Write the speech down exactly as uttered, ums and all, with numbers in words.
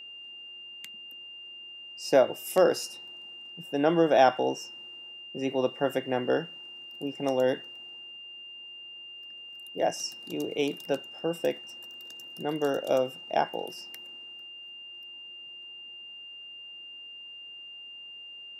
So first, if the number of apples is equal to perfect number, we can alert, yes, you ate the perfect number of apples.